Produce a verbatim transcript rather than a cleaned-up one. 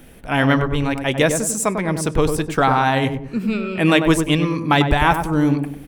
And I remember being like, I guess this is something I'm supposed to try. Mm-hmm. And like was in my bathroom